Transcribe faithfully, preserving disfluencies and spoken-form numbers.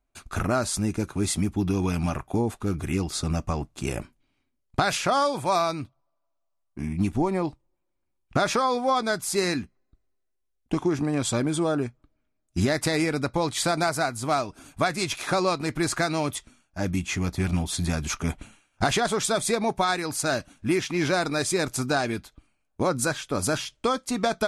красный, как восьмипудовая морковка, грелся на полке. «Пошел вон!» «Не понял». «Пошел вон отсель!» «Так вы же меня сами звали». «Я тебя, Ирода, полчаса назад звал. Водички холодной плескануть!» — обидчиво отвернулся дядюшка. «А сейчас уж совсем упарился. Лишний жар на сердце давит. Вот за что, за что тебя-то